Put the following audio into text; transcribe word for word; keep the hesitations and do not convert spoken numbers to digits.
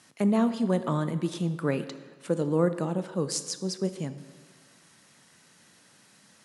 And now he went on and became great, for the Lord God of hosts was with him.